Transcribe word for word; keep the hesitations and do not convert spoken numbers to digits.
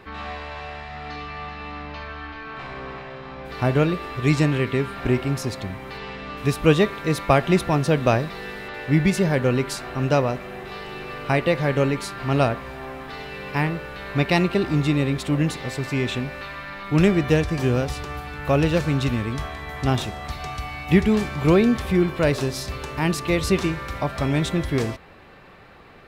Hydraulic Regenerative Braking System. This project is partly sponsored by V B C Hydraulics, Ahmedabad, Hi-Tech Hydraulics, Malad, and Mechanical Engineering Students Association, Pune Vidyarthi Grihas, College of Engineering, Nashik. Due to growing fuel prices and scarcity of conventional fuel,